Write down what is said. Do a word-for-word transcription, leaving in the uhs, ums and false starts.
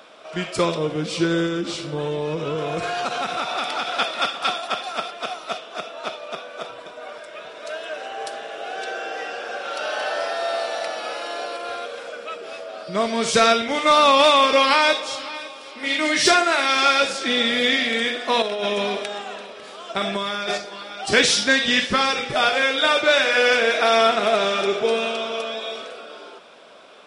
بیتانو به شش ماه. نامسلمونا راحت می نوشن از این آب، اما از تشنگی پر پر لب ارباب.